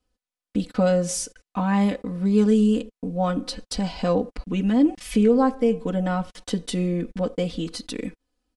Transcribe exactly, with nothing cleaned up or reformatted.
because I really want to help women feel like they're good enough to do what they're here to do.